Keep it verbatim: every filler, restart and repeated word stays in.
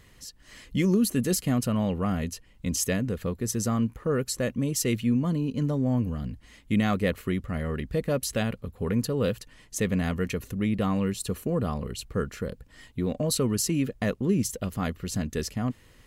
You lose the discounts on all rides. Instead, the focus is on perks that may save you money in the long run. You now get free priority pickups that, according to Lyft, save an average of three dollars to four dollars per trip. You will also receive at least a five percent discount